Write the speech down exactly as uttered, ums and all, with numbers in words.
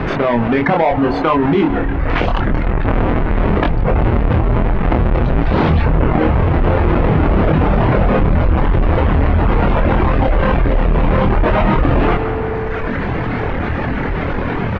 So they come off the stone neither.